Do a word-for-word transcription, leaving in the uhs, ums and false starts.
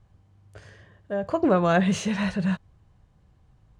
Äh, gucken wir mal. Ich werde da